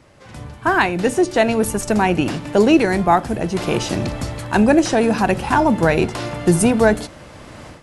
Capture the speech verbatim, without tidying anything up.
Hi, this is Jenny with System I D, the leader in barcode education. I'm going to show you how to calibrate the Zebra